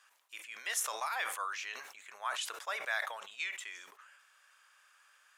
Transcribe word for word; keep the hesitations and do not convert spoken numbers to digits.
If you missed the live version, you can watch the playback on YouTube.